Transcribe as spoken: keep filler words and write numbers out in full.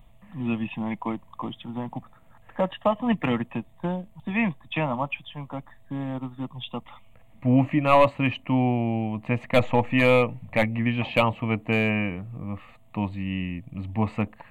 зависи, нали, кой, кой ще вземе купата. Така че това са ни приоритетите. Ще видим в течение на матча, ще видим как се развият нещата. Полуфинала срещу ЦСКА София, как ги виждаш шансовете в този сблъсък?